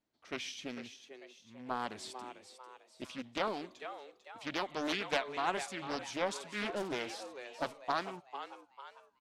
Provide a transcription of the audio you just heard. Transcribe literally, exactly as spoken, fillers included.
Christian modesty. If you don't, if you don't believe that modesty will just be a list of un